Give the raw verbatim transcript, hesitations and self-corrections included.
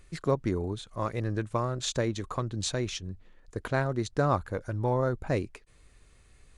these globules are in an advanced stage of condensation, the cloud is darker and more opaque.